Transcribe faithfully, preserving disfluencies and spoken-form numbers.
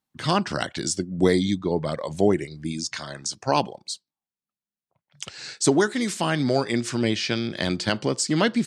contract is the way you go about avoiding these kinds of problems. So where can you find more information and templates? You might be